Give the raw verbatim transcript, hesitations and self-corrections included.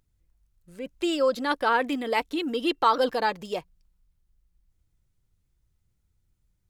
वित्ती योजनाकार दी नलैकी मिगी पागल करा 'रदी ऐ।